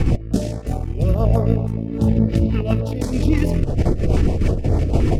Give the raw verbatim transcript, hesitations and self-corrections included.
Love, love changes.